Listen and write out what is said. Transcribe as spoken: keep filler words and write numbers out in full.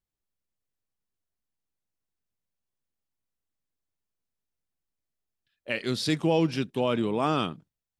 É, eu sei que o auditório lá